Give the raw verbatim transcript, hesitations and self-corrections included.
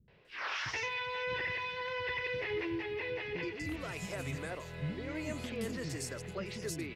If you like heavy metal, Miriam, Kansas is the place to be.